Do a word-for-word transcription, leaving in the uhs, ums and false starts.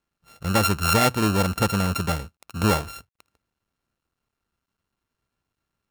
And that's exactly what I'm touching on today. Growth.